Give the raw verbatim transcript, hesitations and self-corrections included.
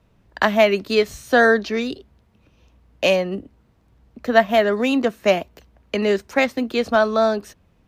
I had to get surgery, and because I had a ring defect, and it was pressing against my lungs.